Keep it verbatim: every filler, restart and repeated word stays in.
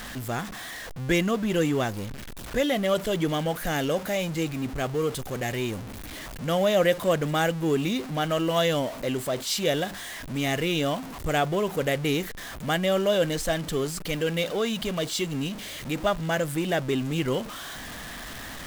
Va be nobiro ywage. Pele ne otho juma mokalo ka en jahigni praboro to kod ariyo. Noweyo rekod mar goli manoloyo elufu achiel mia ariyo praboro kod adek mane oloyo ne Santos kendo ne oike machiegni gi pap mar Villa Belmiro